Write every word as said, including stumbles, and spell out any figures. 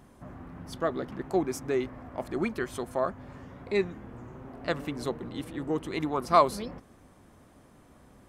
It's probably like the coldest day of the winter so far, and everything is open. If you go to anyone's house,